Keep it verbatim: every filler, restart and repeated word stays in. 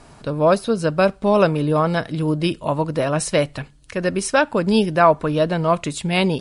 zadovoljstvo za bar pola miliona ljudi ovog dela sveta. Kada bi svako od njih dao po jedan novčić meni